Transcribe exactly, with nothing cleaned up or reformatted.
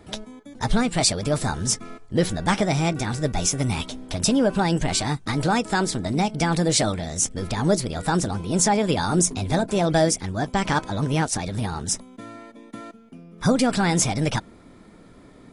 Apply pressure with your thumbs. Move from the back of the head down to the base of the neck. Continue applying pressure and glide thumbs from the neck down to the shoulders. Move downwards with your thumbs along the inside of the arms, envelop the elbows and work back up along the outside of the arms. Hold your client's head in the cup.